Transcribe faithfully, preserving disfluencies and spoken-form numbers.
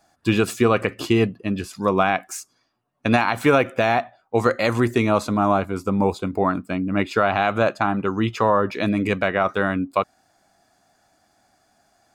to just feel like a kid and just relax. And that I feel like that over everything else in my life is the most important thing, to make sure I have that time to recharge and then get back out there and fuck.